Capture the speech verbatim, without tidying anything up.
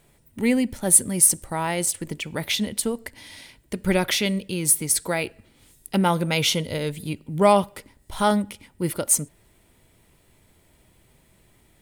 really pleasantly surprised with the direction it took. The production is this great amalgamation of rock, punk, we've got some